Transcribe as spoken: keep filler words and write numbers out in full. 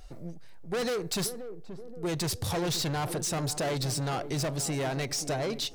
whether just we're just polished enough at some stages, not is obviously our next stage.